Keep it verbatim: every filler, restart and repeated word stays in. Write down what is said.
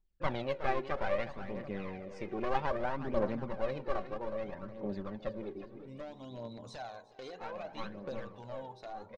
También está hecha para eso, porque si tú le vas hablando y todo el tiempo que puedes interactuar con ella, ¿no? Como si fuera un chat G P T. No, no, no, no, o sea, ella te habla a ti, pero tú no, o sea,